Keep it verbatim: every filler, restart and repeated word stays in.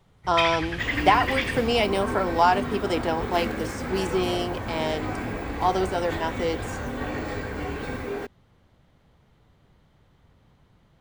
Um, that worked for me. I know for a lot of people, they don't like the squeezing and all those other methods.